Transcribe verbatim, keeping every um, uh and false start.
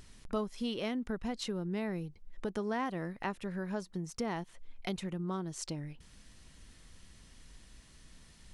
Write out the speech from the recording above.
Both he and Perpetua married, but the latter, after her husband's death, entered a monastery.